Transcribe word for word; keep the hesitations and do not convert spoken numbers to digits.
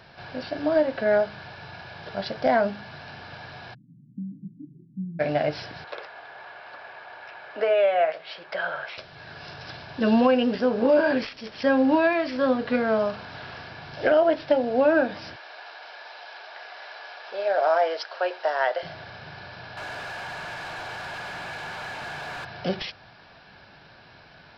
It's a minor girl. Flush it down. Very nice. There, she does. The morning's the worst. It's the worst, little girl. Oh, it's the worst. Your eye is quite bad. It's